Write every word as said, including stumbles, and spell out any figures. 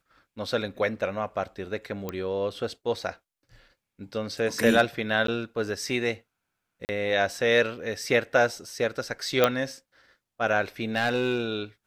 no se le encuentra, ¿no? A partir de que murió su esposa. Entonces okay. él al final pues decide eh, hacer eh, ciertas, ciertas acciones para al final